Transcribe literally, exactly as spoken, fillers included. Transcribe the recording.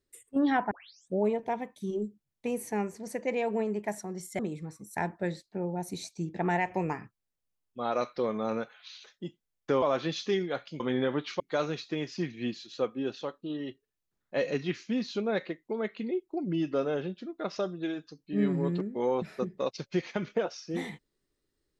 Sim, rapaz. Oi, eu tava aqui pensando se você teria alguma indicação de série mesmo, assim, sabe, para eu assistir, para maratonar. Maratonar, né? Então, a gente tem aqui, menina, eu vou te falar, em casa a gente tem esse vício, sabia? Só que é, é difícil, né? Que, como é que nem comida, né? A gente nunca sabe direito o que o outro Uhum. gosta, tal. Você fica meio assim.